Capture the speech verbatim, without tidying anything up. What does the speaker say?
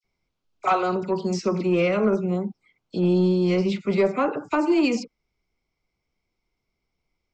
falando um pouquinho sobre elas, né? E a gente podia fa- fazer isso.